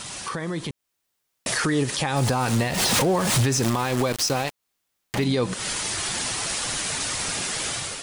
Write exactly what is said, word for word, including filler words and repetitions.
Kramer, you can creative cow dot net or visit my website, video